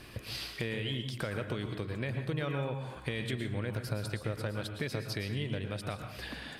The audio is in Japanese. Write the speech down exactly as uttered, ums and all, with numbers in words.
えー、いい機会だということでね、本当にあの、えー、準備もねたくさんしてくださいまして、撮影になりました。